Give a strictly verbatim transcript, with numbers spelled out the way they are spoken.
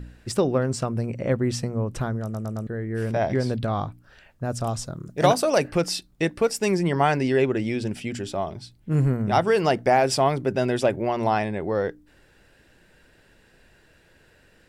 You still learn something every single time you're on the you're in Facts. you're in the D A W. That's awesome. It and also like puts it puts things in your mind that you're able to use in future songs. Mm-hmm. You know, I've written like bad songs, but then there's like one line in it where